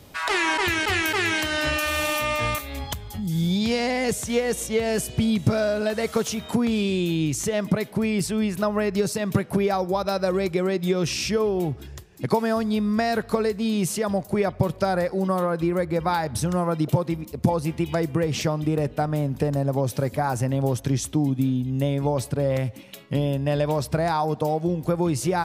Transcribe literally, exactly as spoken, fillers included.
Yes, yes, yes, people, ed eccoci qui, sempre qui su Islam Radio, sempre qui al Wadada Reggae Radio Show. E come ogni mercoledì siamo qui a portare un'ora di reggae vibes, un'ora di positive vibration direttamente nelle vostre case, nei vostri studi, nei vostre, eh, nelle vostre auto, ovunque voi siate.